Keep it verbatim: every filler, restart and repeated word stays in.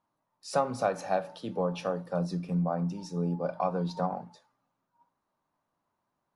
Some sites have keyboard shortcuts you can bind easily but others don't.